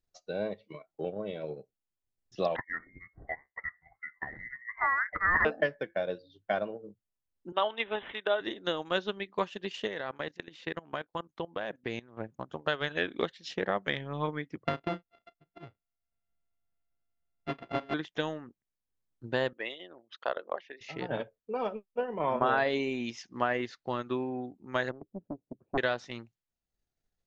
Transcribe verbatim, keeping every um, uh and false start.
bastante, maconha, ou sei lá. Certo, cara, o cara não. Na universidade não, mas o amigo gosta de cheirar, mas eles cheiram mais quando estão bebendo, velho. Quando estão bebendo, eles gostam de cheirar bem, normalmente. Eles estão bebendo, os caras gostam de cheirar. Ah, é. Não, é normal. Mas, né? mas quando. Mas é muito difícil cheirar assim.